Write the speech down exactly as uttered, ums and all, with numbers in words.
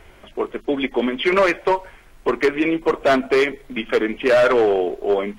transporte público. Menciono esto porque es bien importante diferenciar o, o